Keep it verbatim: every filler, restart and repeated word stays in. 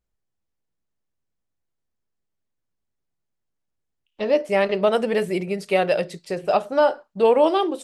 Evet, yani bana da biraz ilginç geldi açıkçası. Aslında doğru olan bu